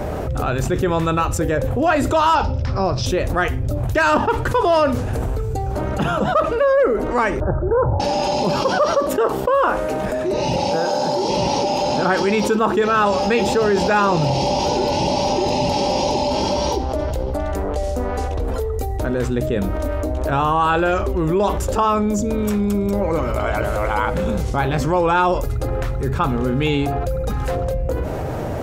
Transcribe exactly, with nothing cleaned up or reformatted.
Oh, just lick him on the nuts again. What? He's got up! Oh, shit. Right. Get up! Come on! Oh, no! Right. What the fuck? Uh, right, we need to knock him out. Make sure he's down. And let's lick him. Ah, oh, look. We've locked tongues. Right, let's roll out. You're coming with me.